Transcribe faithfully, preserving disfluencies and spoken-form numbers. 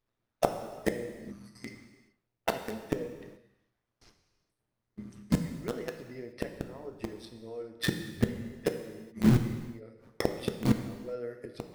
You really have to be a technologist in order to be a media person, whether it's a